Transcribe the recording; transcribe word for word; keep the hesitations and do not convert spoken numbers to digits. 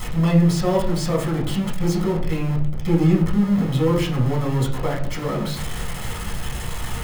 may himself have suffered acute physical pain through the imprudent absorption of one of those quack drugs.